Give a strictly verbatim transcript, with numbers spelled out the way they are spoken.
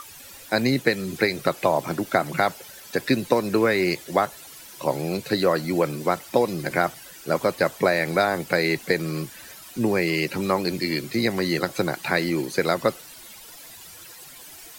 อันนี้เป็นเพลงตัดต่อพันธุกรรมครับจะขึ้นต้นด้วยวรรคของทยอยยวนวรรคต้นนะครับแล้วก็จะแปลงร่างไปเป็นหน่วยทำนองอื่นๆที่ยังมีลักษณะไทยอยู่เสร็จแล้วก็